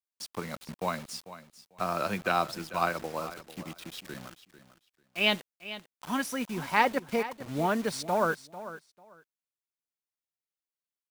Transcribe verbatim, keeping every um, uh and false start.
putting up some points. Uh, I think Dobbs is viable as a Q B two streamer. And and honestly, if you had to pick one to start,